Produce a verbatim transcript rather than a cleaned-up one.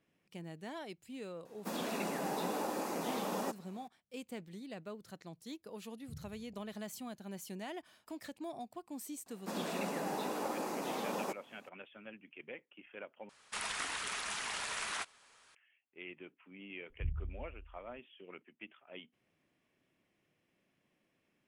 Canada. Et puis, euh, au fil des vous êtes vraiment établi là-bas outre-Atlantique. Aujourd'hui, vous travaillez dans les relations internationales. Concrètement, en quoi consiste votre job ? La relation internationale du Québec qui fait la promotion. Et depuis quelques mois, je travaille sur le pupitre Haïti.